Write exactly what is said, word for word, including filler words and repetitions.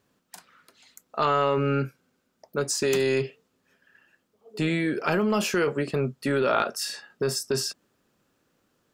Um, let's see. Do you? I'm not sure if we can do that. This this.